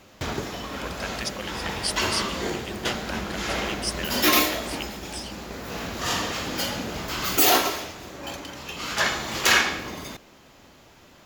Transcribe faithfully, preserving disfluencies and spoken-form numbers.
Importantes coleccionistas incluyen tanques Phoenix de la marca Phoenix.